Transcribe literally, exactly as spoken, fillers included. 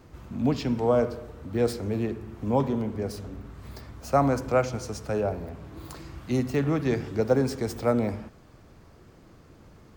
Мучим бывает бесом или многими бесами. Самое страшное состояние. И те люди Гадаринской страны,